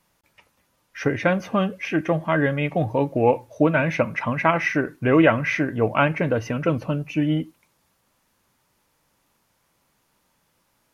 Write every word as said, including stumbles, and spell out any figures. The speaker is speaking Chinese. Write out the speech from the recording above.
水山村是中华人民共和国湖南省长沙市浏阳市永安镇的行政村之一。